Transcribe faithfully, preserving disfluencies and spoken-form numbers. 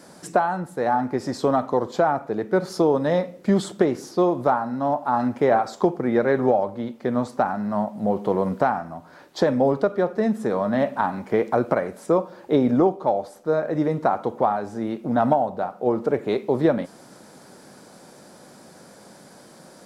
Le distanze, anche se sono accorciate, le persone più spesso vanno anche a scoprire luoghi che non stanno molto lontano. C'è molta più attenzione anche al prezzo e il low cost è diventato quasi una moda, oltre che ovviamente